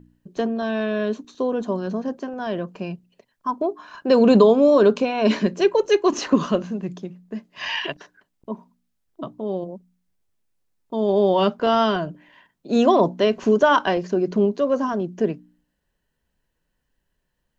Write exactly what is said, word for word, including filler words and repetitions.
둘째 날 숙소를 정해서 셋째 날 이렇게 하고 근데 우리 너무 이렇게 찔꼬찔꼬 치고 가는 느낌인데. 어, 어, 어, 어, 약간 이건 어때? 구자, 아니 저기 동쪽에서 한 이틀 있고